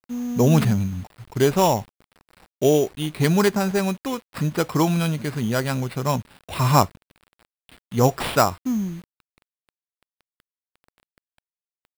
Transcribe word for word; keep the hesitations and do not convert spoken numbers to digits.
음. 너무 재밌는 거예요. 그래서 어, 이 괴물의 탄생은 또 진짜 그로무녀님께서 이야기한 것처럼 과학, 역사, 음.